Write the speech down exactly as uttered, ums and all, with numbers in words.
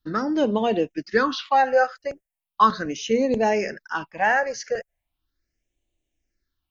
Moandei mei de bedriuwsfoarljochting organisearje wy in agraryske ynstâld.